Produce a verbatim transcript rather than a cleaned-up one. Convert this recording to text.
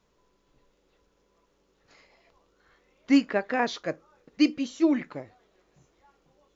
ты какашка ты писюлька